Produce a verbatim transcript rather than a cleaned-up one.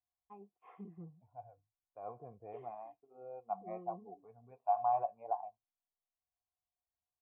Hay. Tớ cũng thường thế mà, cứ nằm nghe xong ngủ Ừ. quên không biết sáng mai lại nghe lại.